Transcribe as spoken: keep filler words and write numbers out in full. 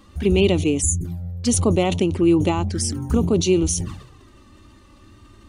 Primeira vez. Descoberta incluiu gatos, crocodilos,